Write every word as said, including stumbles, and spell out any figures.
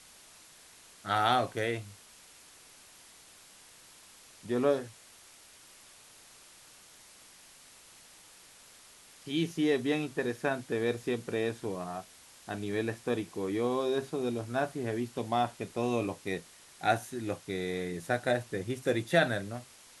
Ah, ok. Yo lo... Sí, sí, es bien interesante ver siempre eso a, a nivel histórico. Yo de eso de los nazis he visto más que todo los que hace, los que saca este History Channel, ¿no?